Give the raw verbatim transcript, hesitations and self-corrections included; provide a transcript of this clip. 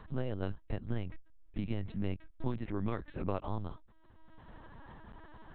Layla, at length, began to make pointed remarks about Alma.